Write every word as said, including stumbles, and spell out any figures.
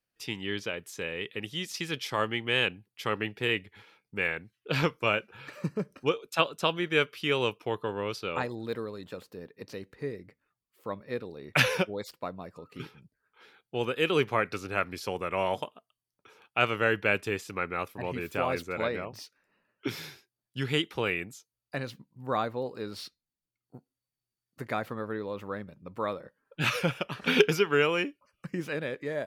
fifteen years, I'd say, and he's he's a charming man, charming pig man. But what? Tell tell me the appeal of Porco Rosso. I literally just did. It's a pig from Italy, voiced by Michael Keaton. Well, the Italy part doesn't have me sold at all. I have a very bad taste in my mouth from and all the Italians that planes. I know. You hate planes. And his rival is the guy from Everybody Loves Raymond, the brother. Is it really? He's in it, yeah.